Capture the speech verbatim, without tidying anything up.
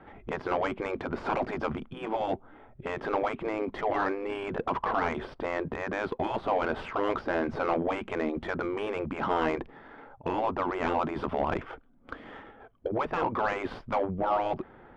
It's an awakening to the subtleties of evil. It's an awakening to our need of Christ. And it is also, in a strong sense, an awakening to the meaning behind all of the realities of life. Without grace, the world